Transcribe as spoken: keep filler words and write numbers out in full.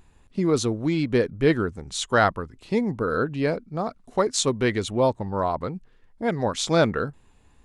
He was a wee bit bigger than Scrapper the Kingbird, yet not quite so big as Welcome Robin, and more slender.